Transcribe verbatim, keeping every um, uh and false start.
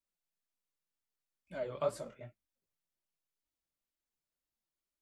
ايوه اثر يعني.